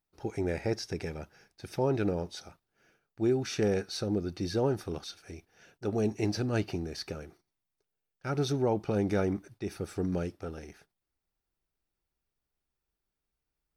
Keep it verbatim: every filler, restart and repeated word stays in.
putting their heads together to find an answer, we'll share some of the design philosophy that went into making this game. How does a role-playing game differ from make-believe?